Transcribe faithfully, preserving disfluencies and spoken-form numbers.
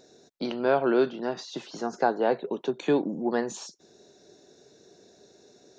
Il meurt le d'une insuffisance cardiaque au Tokyo Women's